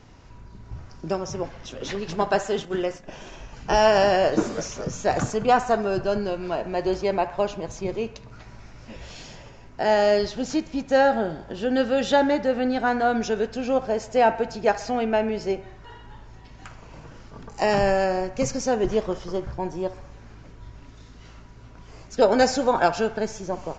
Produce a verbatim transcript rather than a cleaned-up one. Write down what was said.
Non, c'est bon. J'ai dit que je m'en passais, je vous le laisse. Euh, c'est bien, ça me donne ma, ma deuxième accroche. Merci Eric. Euh, je vous cite Peter. Je ne veux jamais devenir un homme. Je veux toujours rester un petit garçon et m'amuser. Euh, Qu'est-ce que ça veut dire refuser de grandir? Parce qu'on a souvent, alors je précise encore,